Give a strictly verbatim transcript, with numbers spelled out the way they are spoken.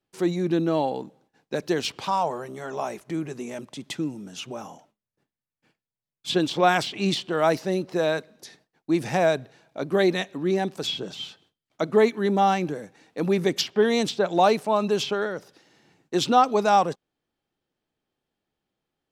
for you to know that there's power in your life due to the empty tomb as well. Since last Easter, I think that we've had a great re-emphasis, a great reminder, and we've experienced that life on this earth is not without a